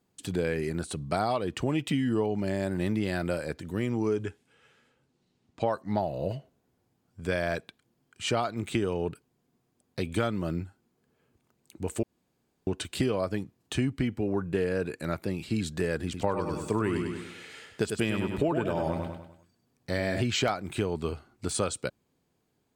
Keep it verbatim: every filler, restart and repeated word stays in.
today, and it's about a twenty-two-year-old man in Indiana at the Greenwood Park Mall that shot and killed a gunman before to kill. I think two people were dead, and I think he's dead. He's, he's part, part of the three, three that's, that's being reported on, and he shot and killed the, the suspect.